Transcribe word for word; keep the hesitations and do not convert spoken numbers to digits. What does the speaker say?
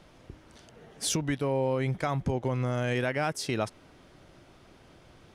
Subito in campo con i ragazzi, la